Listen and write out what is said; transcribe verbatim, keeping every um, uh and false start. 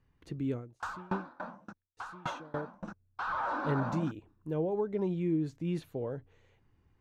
to be on C, C sharp, and D. Now what we're going to use these for